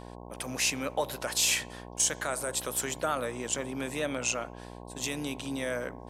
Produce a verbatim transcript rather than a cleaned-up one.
no to musimy oddać, przekazać to coś dalej. Jeżeli my wiemy, że codziennie ginie